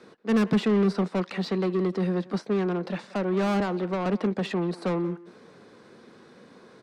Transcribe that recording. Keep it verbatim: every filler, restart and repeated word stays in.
den här personen som folk kanske lägger lite huvudet på sned när de träffar. Och jag har aldrig varit en person som